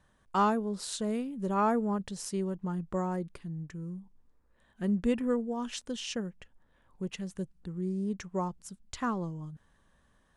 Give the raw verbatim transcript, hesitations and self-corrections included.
I will say that I want to see what my bride can do, and bid her wash the shirt which has the three drops of tallow on it.